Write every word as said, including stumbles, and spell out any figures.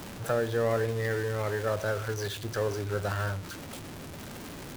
تا جواری بیماری را در پزشکی توضیح بدهند.